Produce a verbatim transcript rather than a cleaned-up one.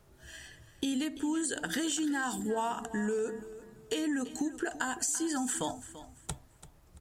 Il épouse Régina Roy le et le couple a six enfants.